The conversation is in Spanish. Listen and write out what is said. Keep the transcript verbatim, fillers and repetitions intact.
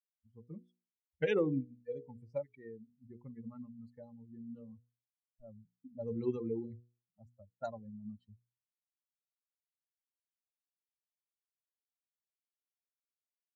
nosotros. Pero he de confesar que yo con mi hermano nos quedábamos viendo um, la doble u doble u E hasta tarde en la noche.